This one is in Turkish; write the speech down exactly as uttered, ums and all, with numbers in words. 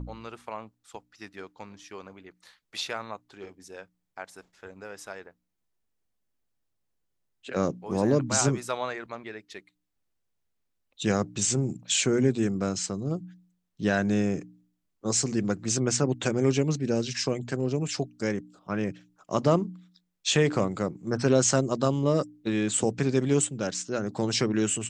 Onları falan sohbet ediyor, konuşuyor, ne bileyim. Bir şey anlattırıyor bize her seferinde vesaire. Ya O yüzden valla yani bayağı bir bizim zaman ayırmam gerekecek. ya bizim şöyle diyeyim ben sana. Yani nasıl diyeyim, bak bizim mesela bu temel hocamız birazcık, şu anki temel hocamız çok garip. Hani adam şey kanka, mesela sen adamla e, sohbet edebiliyorsun derste, hani konuşabiliyorsun,